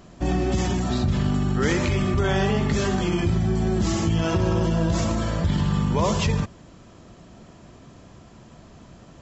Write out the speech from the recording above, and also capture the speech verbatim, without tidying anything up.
Breaking bread and communion. Won't you